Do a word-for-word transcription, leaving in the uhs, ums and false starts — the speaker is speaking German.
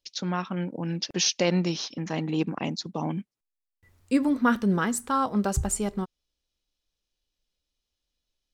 zu machen und beständig in sein Leben einzubauen. Übung macht den Meister und das passiert nur